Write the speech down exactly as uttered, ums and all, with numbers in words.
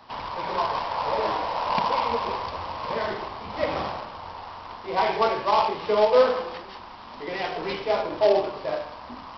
See how you want to drop his shoulder? You're going to have to reach up and hold it. That